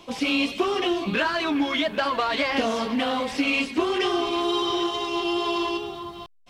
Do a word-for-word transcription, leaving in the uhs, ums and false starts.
Si spunu, braju mu jedna vaje, to mnou si spunu.